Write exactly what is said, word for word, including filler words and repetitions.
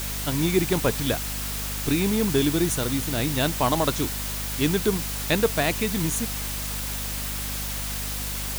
അംഗീകരിക്കാൻ പറ്റില്ല. Premium delivery സർവീസിനായി ഞാൻ പണമടച്ചു, എന്നിട്ടും എന്റെ പാക്കേജ് മിസ്സിംഗ്.